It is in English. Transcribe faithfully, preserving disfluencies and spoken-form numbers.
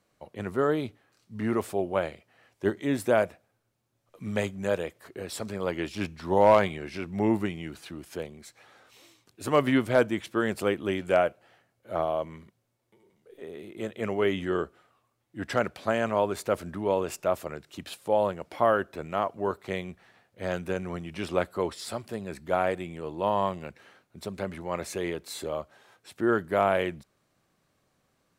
in a very beautiful way. There is that magnetic, uh, something like it's just drawing you, it's just moving you through things. Some of you have had the experience lately that um, in, in a way you're you're trying to plan all this stuff and do all this stuff and it keeps falling apart and not working, and then when you just let go, something is guiding you along, and, and sometimes you want to say it's uh, spirit guides,